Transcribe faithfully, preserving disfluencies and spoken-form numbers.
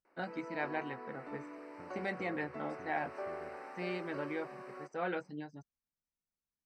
no quisiera hablarle, pero pues sí me entiendes, ¿no? O sea, sí me dolió porque pues todos los años nos